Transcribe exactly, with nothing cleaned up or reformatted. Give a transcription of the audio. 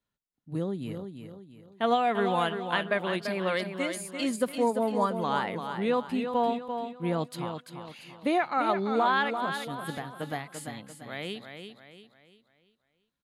Will you? Will you? Hello, everyone. Hello, everyone. I'm Beverly I'm Taylor, Beverly and Taylor, this, this is the four one one Live. Live. Real people, people real, talk. real talk. There are there a lot are of questions about the vaccine, right? right?